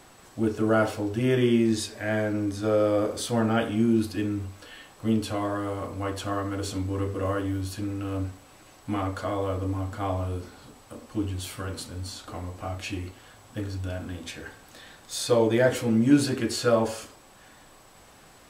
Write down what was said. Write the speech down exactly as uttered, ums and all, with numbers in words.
with the wrathful deities, and uh, so are not used in green Tara, white Tara, medicine Buddha, but are used in uh, Mahakala, the Mahakala pujas, for instance, Karma Pakshi, things of that nature. So the actual music itself